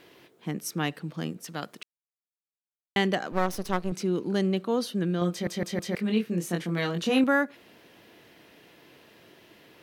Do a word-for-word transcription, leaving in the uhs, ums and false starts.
hence my complaints about the. And uh, we're also talking to Lynn Nichols from the Military Committee from the Central Maryland Chamber.